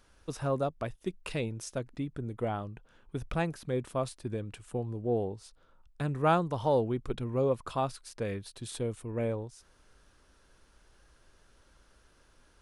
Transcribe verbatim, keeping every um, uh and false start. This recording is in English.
was held up by thick canes stuck deep in the ground, with planks made fast to them to form the walls, and round the hole we put a row of cask staves to serve for rails.